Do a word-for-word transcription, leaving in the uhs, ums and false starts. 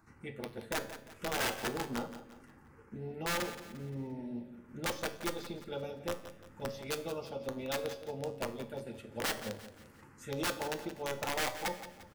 y proteger toda la columna, no, no se adquiere simplemente consiguiendo los abdominales como tabletas de chocolate. Sería como un tipo de trabajo